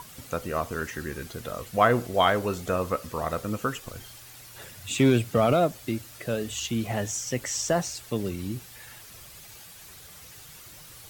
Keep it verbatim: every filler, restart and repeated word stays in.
that the author attributed to Dove. Why why was Dove brought up in the first place? She was brought up because she has successfully